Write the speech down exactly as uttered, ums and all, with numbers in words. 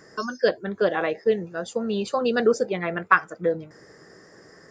แล้วมันเกิดมันเกิดอะไรขึ้นแล้วช่วงนี้ช่วงนี้มันรู้สึกยังไงมันต่างจากเดิมยังไง